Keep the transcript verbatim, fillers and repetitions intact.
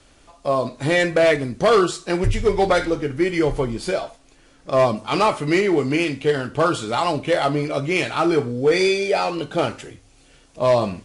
um, handbag and purse, and which you can go back and look at the video for yourself. Um, I'm not familiar with men carrying purses. I don't care. I mean, again, I live way out in the country. Um,